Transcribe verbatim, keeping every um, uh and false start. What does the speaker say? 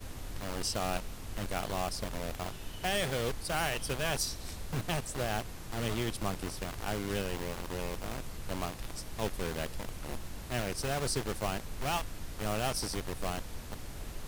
and we saw it and got lost on the way home. Anywho, so alright, so that's that's that. I'm a huge Monkees fan. I really, really, really love the Monkees. Hopefully that came. Anyway, so that was super fun. Well, you know what else is super fun?